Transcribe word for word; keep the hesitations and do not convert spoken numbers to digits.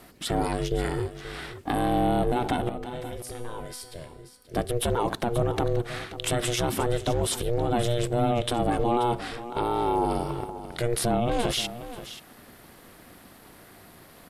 převážně. Byla to velice návěstě. Zatímco na OKTAGONu tam člověk přišel fandit tomu svýmu, takže když byl třeba Vémola a Cancel, což